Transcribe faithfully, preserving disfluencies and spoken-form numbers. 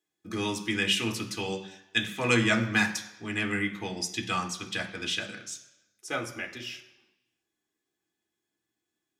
girls, be they short or tall, and follow young Matt whenever he calls to dance with Jack of the Shadows. Sounds Mattish.